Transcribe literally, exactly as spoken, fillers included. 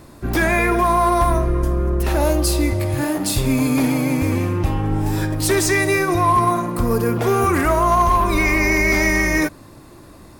对我谈起感情，这些年我过得不容易。